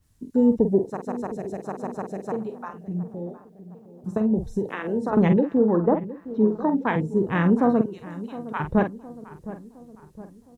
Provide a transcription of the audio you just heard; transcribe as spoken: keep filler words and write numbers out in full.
cư phục vụ sản xuất trên địa bàn thành phố. Danh mục dự án do nhà nước thu hồi đất chứ không phải dự án do doanh nghiệp thỏa thuận.